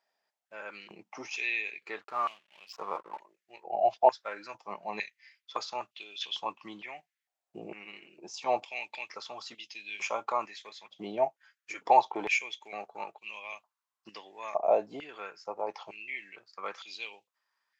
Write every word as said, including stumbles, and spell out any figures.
euh, toucher quelqu'un, ça va. En en France, par exemple, on est soixante, euh, soixante millions. Hum, Si on prend en compte la sensibilité de chacun des soixante millions, je pense que les choses qu'on qu'on- qu'on aura droit à dire, euh, ça va être nul, ça va être zéro.